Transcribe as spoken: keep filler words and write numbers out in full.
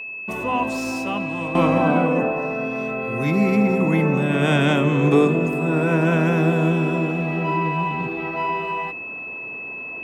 Of summer, we remember them.